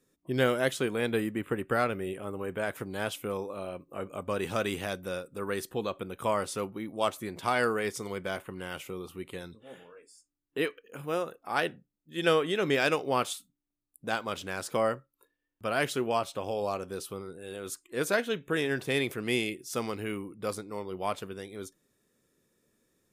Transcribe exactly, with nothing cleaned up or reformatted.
You know, actually, Lando, you'd be pretty proud of me. On the way back from Nashville, uh, our, our buddy Huddy had the, the race pulled up in the car, so we watched the entire race on the way back from Nashville this weekend. It's a horrible race. It well, I you know you know me, I don't watch that much NASCAR, but I actually watched a whole lot of this one, and it was it's actually pretty entertaining for me, someone who doesn't normally watch everything. It was